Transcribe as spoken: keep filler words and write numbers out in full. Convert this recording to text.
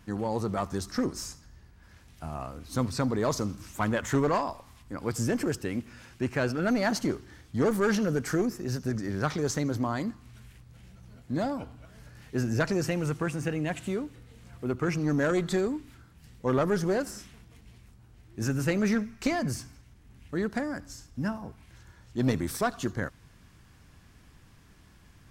your walls about this truth. Uh, some, somebody else doesn't find that true at all. You know, which is interesting because, let me ask you, your version of the truth, is it exactly the same as mine? No. Is it exactly the same as the person sitting next to you? Or the person you're married to? Or lovers with? Is it the same as your kids? Or your parents? No. It may reflect your parents.